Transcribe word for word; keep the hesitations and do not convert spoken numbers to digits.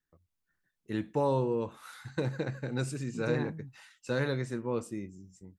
El pogo. No sé si sabes lo Ya. que, sabes lo que es el pogo, sí, sí, sí.